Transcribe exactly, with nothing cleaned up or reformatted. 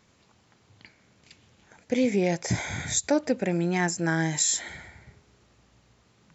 привет что ты про меня знаешь